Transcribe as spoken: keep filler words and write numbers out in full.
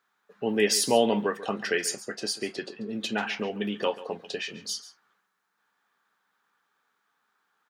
Only a small number of countries have participated in international mini-golf competitions.